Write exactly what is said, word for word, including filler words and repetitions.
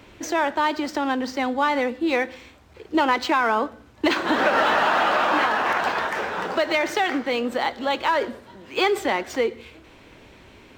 Sir Arthur, I just don't understand why they're here. No, not Charo. No. No. But there are certain things, that, like uh, insects. They,